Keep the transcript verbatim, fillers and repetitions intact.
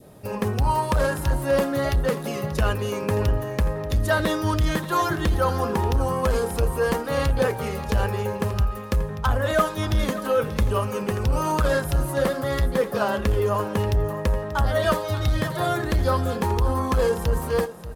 Are